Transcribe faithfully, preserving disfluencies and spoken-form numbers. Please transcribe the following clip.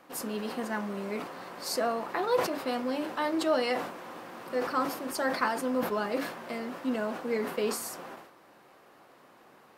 It's me because I'm weird. So I like their family. I enjoy it. Their constant sarcasm of life and, you know, weird face